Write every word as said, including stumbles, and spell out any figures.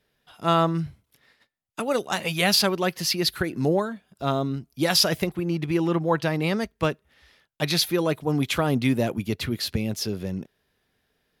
Um, I would, uh, yes, I would like to see us create more. Um, yes, I think we need to be a little more dynamic, but I just feel like when we try and do that, we get too expansive and